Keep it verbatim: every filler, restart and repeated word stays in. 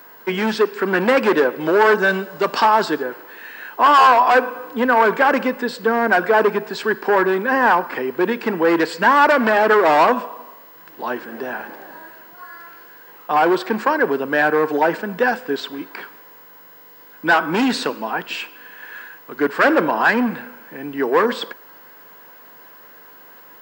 You use it from the negative more than the positive. Oh, I, you know, I've got to get this done. I've got to get this reporting. Ah, okay, but it can wait. It's not a matter of life and death. I was confronted with a matter of life and death this week. Not me so much. A good friend of mine and yours